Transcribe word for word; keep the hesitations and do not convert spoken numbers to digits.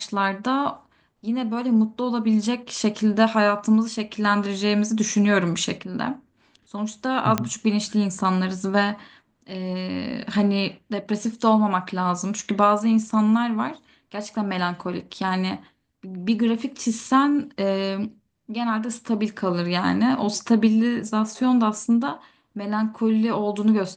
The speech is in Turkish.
yaşlarda yine böyle mutlu olabilecek şekilde hayatımızı şekillendireceğimizi düşünüyorum bir şekilde. Sonuçta Hı az hı. buçuk bilinçli insanlarız ve e, hani depresif de olmamak lazım. Çünkü bazı insanlar var gerçekten melankolik. Yani bir grafik çizsen e, genelde stabil kalır yani. O stabilizasyon da aslında melankoli olduğunu gösteriyor.